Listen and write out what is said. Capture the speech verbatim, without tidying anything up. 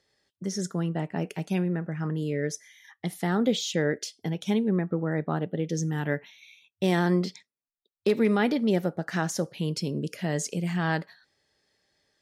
this is going back, I, I can't remember how many years. I found a shirt, and I can't even remember where I bought it, but it doesn't matter. And it reminded me of a Picasso painting because it had